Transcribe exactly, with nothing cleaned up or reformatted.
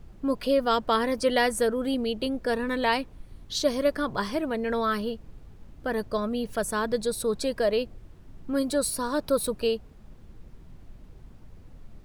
मूंखे वापार जे लाइ ज़रूरी मीटिंग करण लाइ शहर खां ॿाहिरि वञिणो आहे, पर क़ौमी फ़साद जो सोचे करे मुंहिंजो साहु थो सुके।